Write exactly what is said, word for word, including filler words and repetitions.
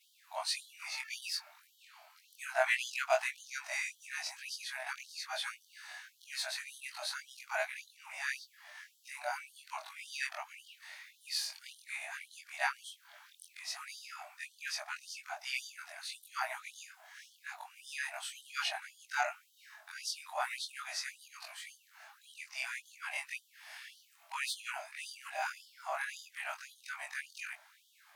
conseguir ese permiso. Y uno también ir a pandemia de ir a ese registro de la participación y esos seguimientos a mí para que las comunidades tengan oportunidad de proponer. Y es ahí que, ahí que esperamos que sea una guía donde quiera ser participativa y no de los cinco años que quiera la comunidad de los sueños vayan a quitar cada cinco años, sino que sea otro sueño inyectivo y equivalente. Por eso yo no leí la ahora leí pelota y también hay que